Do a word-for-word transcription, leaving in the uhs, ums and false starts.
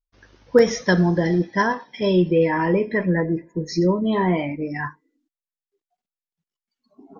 Questa modalità è ideale per la diffusione aerea.